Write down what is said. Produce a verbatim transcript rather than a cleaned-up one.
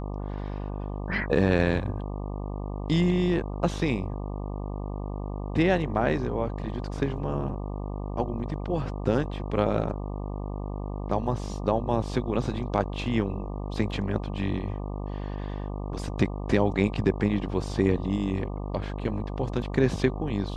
Eh, e assim, ter animais eu acredito que seja uma algo muito importante para dar uma s dar uma segurança de empatia, um sentimento de você ter ter alguém que depende de você ali. Acho que é muito importante crescer com isso.